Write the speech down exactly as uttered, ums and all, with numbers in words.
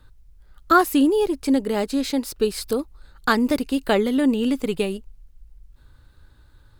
ఆ సీనియర్ ఇచ్చిన గ్రాడ్యుయేషన్ స్పీచ్తో అందరికి కళ్ళలో నీళ్ళు తిరిగాయి.